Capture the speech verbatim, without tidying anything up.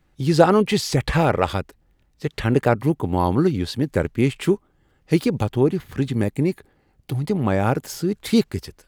یہ زانُن چُھ سیٹھاہ راحت ز ٹھنڈٕ کرنُک معاملہٕ یُس مےٚ درپیش چُھ ہیٚکہ بطور فرٛج میکینک تہنٛدِ مہارت سۭتۍ ٹھیک گٔژھتھ۔